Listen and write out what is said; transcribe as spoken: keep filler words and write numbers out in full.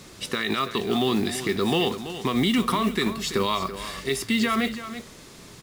きたいなと思うんですけども、まあ、見る観点としては エスピー ジャーメック